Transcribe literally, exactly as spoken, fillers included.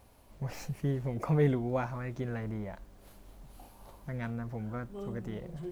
พี่ผมก็ไม่รู้ว่าเขาจะกินอะไรดีอ่ะถ้างั้นนะผมก็ปกติ